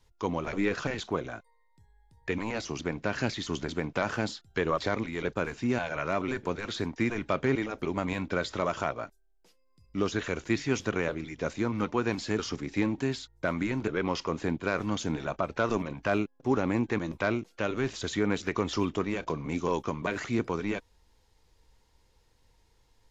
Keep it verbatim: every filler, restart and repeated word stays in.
Como la vieja escuela. Tenía sus ventajas y sus desventajas, pero a Charlie le parecía agradable poder sentir el papel y la pluma mientras trabajaba. Los ejercicios de rehabilitación no pueden ser suficientes, también debemos concentrarnos en el apartado mental, puramente mental, tal vez sesiones de consultoría conmigo o con Valgie podría...